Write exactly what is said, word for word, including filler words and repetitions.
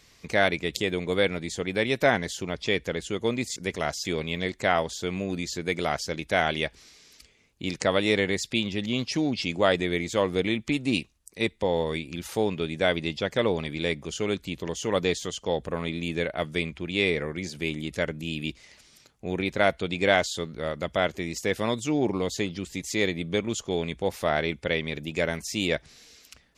In carica e chiede un governo di solidarietà, nessuno accetta le sue condizioni, declassioni e nel caos Moody's deglassa l'Italia. Il Cavaliere respinge gli inciuci, i guai deve risolverli il P D. E poi il fondo di Davide Giacalone, vi leggo solo il titolo, solo adesso scoprono il leader avventuriero, risvegli tardivi. Un ritratto di Grasso da, da parte di Stefano Zurlo, se il giustiziere di Berlusconi può fare il premier di garanzia.